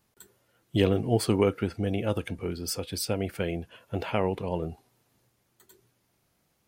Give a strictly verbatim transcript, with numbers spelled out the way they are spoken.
Yellen also worked with many other composers such as Sammy Fain and Harold Arlen.